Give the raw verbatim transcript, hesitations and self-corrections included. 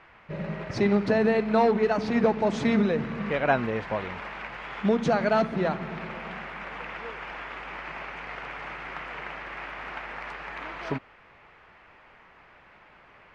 Sin ustedes no hubiera sido posible. Qué grande es Joaquín. Muchas gracias.